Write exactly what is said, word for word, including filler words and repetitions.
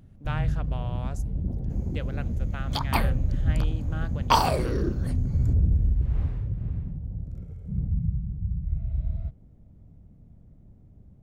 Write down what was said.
ได้ค่ะบอสเดี๋ยววันหลังจะตามงานให้มากกว่านี้ค่ะ